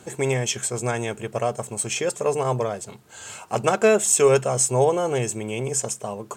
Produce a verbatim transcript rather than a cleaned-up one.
меняющих сознание препаратов на существ разнообразен. Однако все это основано на изменении состава